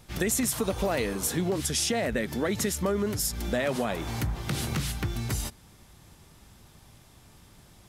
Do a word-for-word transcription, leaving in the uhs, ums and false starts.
This is for the players who want to share their greatest moments their way.